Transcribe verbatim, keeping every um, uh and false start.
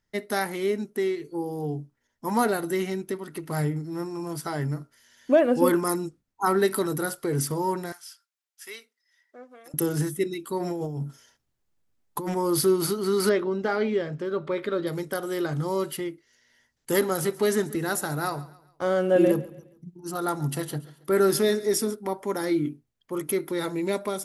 esta gente o vamos a hablar de gente porque pues ahí uno no, no sabe, ¿no? Bueno, O el sí. man hable con otras personas, ¿sí? Ujú. Entonces tiene como, como su, su, su segunda vida, entonces lo puede que lo llamen tarde de la noche, entonces el man se puede sentir azarado y Ándale. le puede eso a la muchacha, pero eso es, eso va por ahí, porque pues a mí me ha pasado.